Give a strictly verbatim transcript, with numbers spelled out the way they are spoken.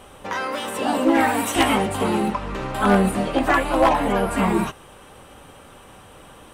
Yeah, nine, ten, ten. Honestly, in fact, eleven out of ten.